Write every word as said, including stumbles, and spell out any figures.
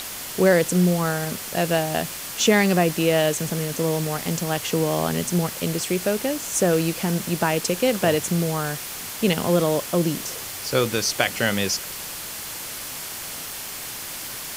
where it's more of a sharing of ideas and something that's a little more intellectual and it's more industry focused. So you can you buy a ticket, but it's more, you know, a little elite. So the spectrum is